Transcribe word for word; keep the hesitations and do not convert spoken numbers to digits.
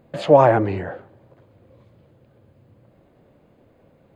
That's why I'm here.